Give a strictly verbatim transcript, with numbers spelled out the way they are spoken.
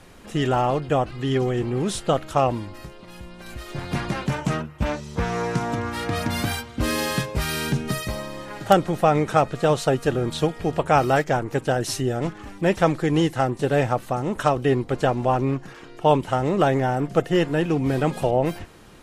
ที่ ลาว ดอท วี โอ เอ นิวส์ ดอท คอมท่านผู้ฟังข้าพเจ้าไสเจริญสุขผู้ประกาศรายการกระจายเสียงในค่ำคืนนี้ท่านจะได้รับฟังข่าวเด่นประจำวันพร้อมทั้งรายงานประเทศในลุ่มแม่น้ำของ